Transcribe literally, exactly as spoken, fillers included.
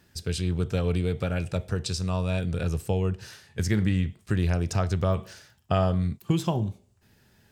especially with the Oribe Peralta purchase and all that, and as a forward, it's going to be pretty highly talked about. Um, Who's home?